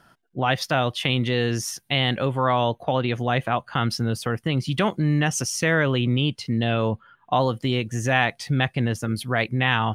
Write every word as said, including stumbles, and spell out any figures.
lifestyle changes and overall quality of life outcomes and those sort of things, you don't necessarily need to know all of the exact mechanisms right now